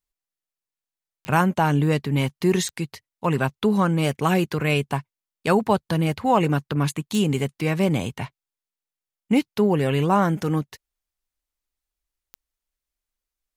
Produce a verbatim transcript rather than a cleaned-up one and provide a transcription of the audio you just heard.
Rantaan lyötyneet tyrskyt olivat tuhonneet laitureita ja upottaneet huolimattomasti kiinnitettyjä veneitä. Nyt tuuli oli laantunut